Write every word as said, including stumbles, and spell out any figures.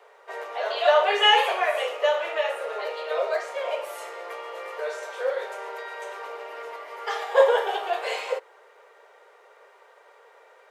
Don't be messing with me. Don't be messing with me. And you know more sticks. That's the truth.